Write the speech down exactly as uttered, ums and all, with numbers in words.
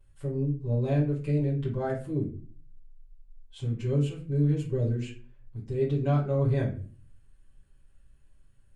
from the land of Canaan to buy food. So Joseph knew his brothers, but they did not know him.